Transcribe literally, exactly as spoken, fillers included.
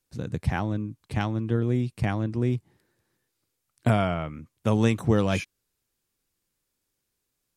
the, the calend, calendarly, calendly, um, the link where like